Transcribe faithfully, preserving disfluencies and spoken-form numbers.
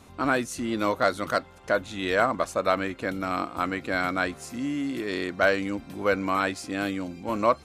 En Haïti, dans l'occasion quatre juillet, l'ambassade américaine américaine en Haïti et bah un gouvernement haïtien une bonne note